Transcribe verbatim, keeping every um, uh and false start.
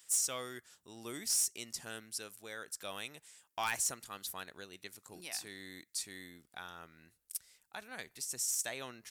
so loose in terms of where it's going, I sometimes find it really difficult yeah. to, to um, I don't know, just to stay on